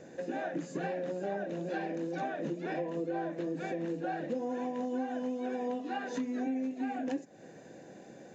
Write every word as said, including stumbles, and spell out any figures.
شیرینی